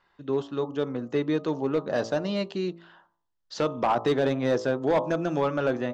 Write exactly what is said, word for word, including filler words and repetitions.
दोस्त लोग जब मिलते भी है तो वो लोग ऐसा नहीं है कि सब बातें करेंगे, ऐसा वो अपने अपने मोबाइल में लग जाएंगे।